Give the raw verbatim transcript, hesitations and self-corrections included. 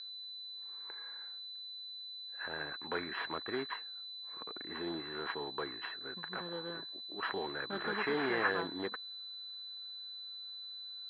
Э, боюсь смотреть. Извините за слово «боюсь». Это да, да, да. Условное обозначение.